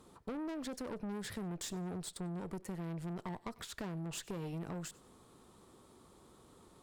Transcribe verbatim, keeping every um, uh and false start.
Ondanks dat er opnieuw schermutselingen ontstonden op het terrein van de Al-Aqsa moskee in Oost